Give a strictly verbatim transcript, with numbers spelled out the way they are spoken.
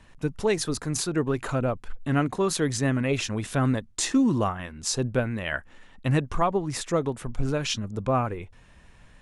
The place was considerably cut up, and on closer examination we found that two lions had been there and had probably struggled for possession of the body.